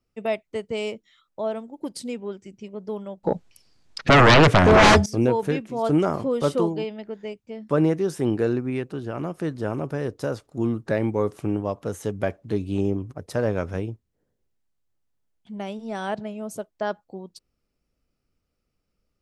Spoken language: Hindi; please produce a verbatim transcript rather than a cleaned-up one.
बैठते थे और हमको कुछ नहीं बोलती थी वो दोनों को। तो आज तुमने वो भी फिर बहुत सुनना पर खुश हो तू गई मेरे को देख के। पर यदि सिंगल भी है तो जाना, फिर जाना भाई, अच्छा स्कूल टाइम बॉयफ्रेंड वापस से बैक टू गेम, अच्छा रहेगा भाई। नहीं यार, नहीं हो सकता अब कुछ।